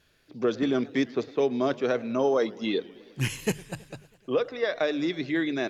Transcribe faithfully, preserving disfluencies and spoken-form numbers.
Brazilian pizza so much you have no idea. Luckily, I, I live here in a